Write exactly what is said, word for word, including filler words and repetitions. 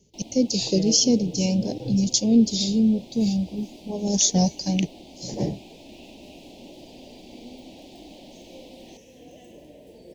Itegeko rishya rigenga imicungire y'umutungo w'abashakanye